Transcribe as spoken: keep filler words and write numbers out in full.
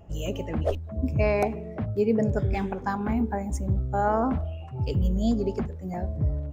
ya kita bikin. Oke, okay. Jadi bentuk yang pertama yang paling simple kayak gini, jadi kita tinggal